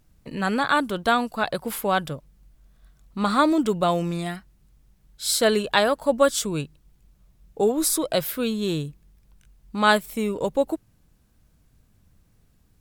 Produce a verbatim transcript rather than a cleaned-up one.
Nana Addo Dankwa Akufo-Addo, Mahamudu Bawumia, Shirley Ayoko Botchwey, Owusu Afriyie, Matthew Opoku